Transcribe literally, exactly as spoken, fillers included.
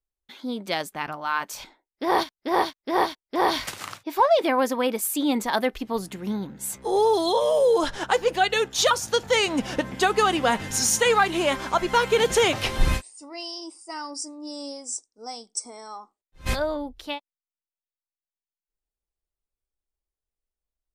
He does that a lot. Ugh, ugh, ugh, ugh. If only there was a way to see into other people's dreams. Ooh, I think I know just the thing. Don't go anywhere. So stay right here. I'll be back in a tick. Three thousand years later. Okay.